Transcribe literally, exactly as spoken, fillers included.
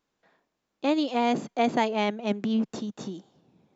N A S S I M and B T T